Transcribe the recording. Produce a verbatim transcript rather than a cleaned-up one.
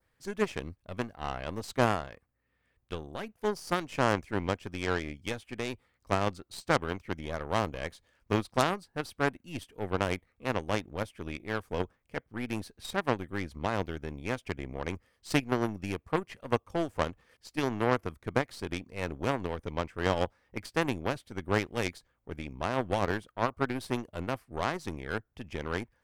edition of An Eye on the Sky. Delightful sunshine through much of the area yesterday, clouds stubborn through the Adirondacks. Those clouds have spread east overnight, and a light westerly airflow kept readings several degrees milder than yesterday morning, signaling the approach of a cold front still north of Quebec City and well north of Montreal, extending west to the Great Lakes, where the mild waters are producing enough rising air to generate